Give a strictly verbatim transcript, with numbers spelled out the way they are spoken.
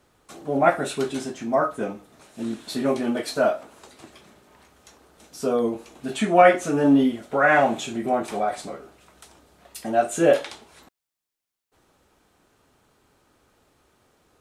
little micro switches that you mark them, and you, so you don't get them mixed up. So the two whites and then the brown should be going to the wax motor. And that's it.